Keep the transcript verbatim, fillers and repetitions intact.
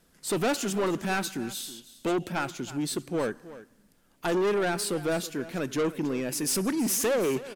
Sylvester's one of the pastors, bold pastors we support. I later asked Sylvester, kind of jokingly, I say, so what do you say